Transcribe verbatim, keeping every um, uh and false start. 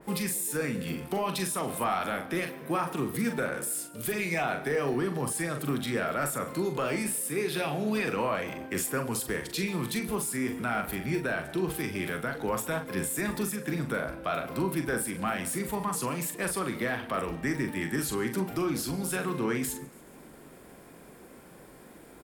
de sangue pode salvar até quatro vidas. Venha até o Hemocentro de Araçatuba e seja um herói. Estamos pertinho de você, na Avenida Arthur Ferreira da Costa, trezentos e trinta. Para dúvidas e mais informações, é só ligar para o D D D dezoito, dois um zero dois,